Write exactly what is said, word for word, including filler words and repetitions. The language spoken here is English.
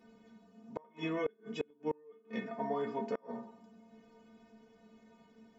Buckley Road, Jelebu Road and Amoy Hotel